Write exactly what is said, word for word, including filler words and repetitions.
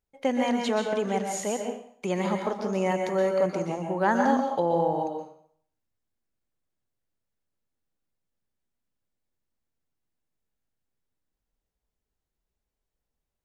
tener yo el primer set, ¿tienes oportunidad tú de continuar jugando o...?